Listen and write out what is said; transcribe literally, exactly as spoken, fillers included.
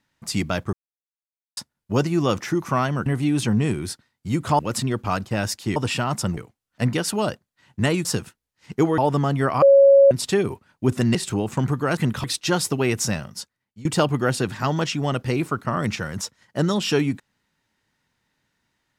To you by Pro- Whether you love true crime or interviews or news, you call what's in your podcast queue. All the shots on you. And guess what? Now you have it works all them on your audience too with the N I S tool from Progressive. It's just the way it sounds. You tell Progressive how much you want to pay for car insurance, and they'll show you.